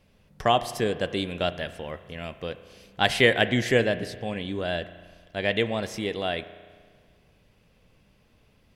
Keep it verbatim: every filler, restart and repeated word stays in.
props to that they even got that far, you know. But I share, I do share that disappointment you had. Like, I did want to see it like